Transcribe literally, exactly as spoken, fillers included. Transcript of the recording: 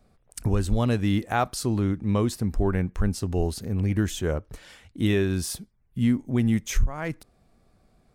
was one of the absolute most important principles in leadership is you when you try